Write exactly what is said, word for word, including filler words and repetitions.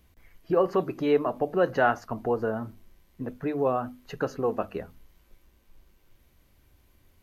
He also became a popular jazz composer in the pre-war Czechoslovakia.